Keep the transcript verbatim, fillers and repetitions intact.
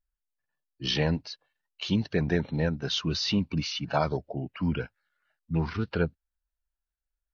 Gente que, independentemente da sua simplicidade ou cultura, nos retrata